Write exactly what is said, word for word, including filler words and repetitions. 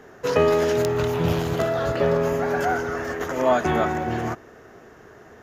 お味は。